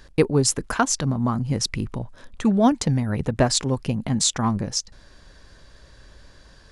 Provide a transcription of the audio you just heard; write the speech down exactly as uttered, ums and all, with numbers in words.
It was the custom among his people to want to marry the best-looking and strongest.